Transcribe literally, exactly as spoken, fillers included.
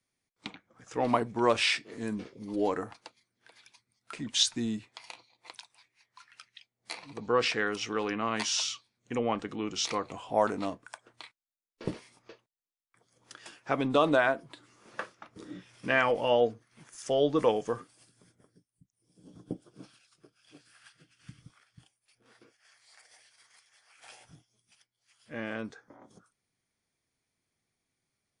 I throw my brush in water. Keeps the the brush hairs really nice. You don't want the glue to start to harden up. Having done that, now I'll fold it over. And